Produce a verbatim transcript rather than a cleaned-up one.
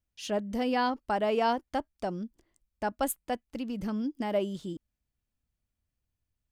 ಶ್ರದ್ಧಯಾ ಪರಯಾ ತಪ್ತಂ ತಪಸ್ತತ್ತ್ರಿವಿಧಂ ನರೈಃ।